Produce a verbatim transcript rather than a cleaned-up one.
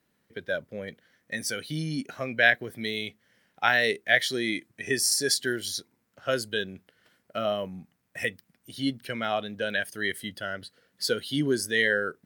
at that point. And so he hung back with me. I actually, his sister's husband, um, had, he'd come out and done F three a few times. So he was there